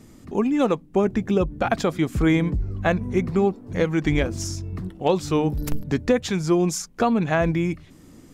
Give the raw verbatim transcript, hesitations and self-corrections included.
only on a particular patch of your frame and ignore everything else. Also, detection zones come in handy